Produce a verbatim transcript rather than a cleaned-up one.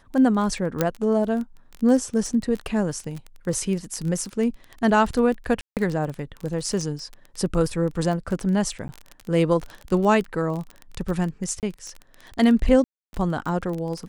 When the master had read the letter, Mliss listened to it carelessly, received it submissively, and afterward cut figures out of it with her scissors, supposed to represent Clytemnestra, labeled the White Girl to prevent mistakes, and impaled upon the outer walls of